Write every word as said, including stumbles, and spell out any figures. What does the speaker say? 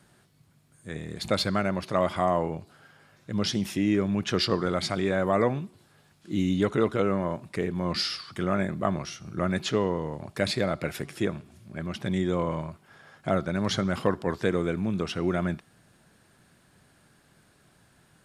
Eh, esta semana hemos trabajado, hemos incidido mucho sobre la salida de balón y yo creo que lo, que hemos, que lo han, vamos, lo han hecho casi a la perfección. Hemos tenido, claro, tenemos el mejor portero del mundo seguramente.